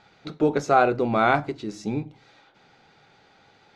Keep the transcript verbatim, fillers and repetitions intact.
muito pouco essa área do marketing, assim.